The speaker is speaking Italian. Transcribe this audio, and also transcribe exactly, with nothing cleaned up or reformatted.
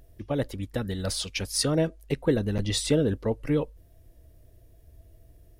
La principale attività dell'associazione è quella della gestione del proprio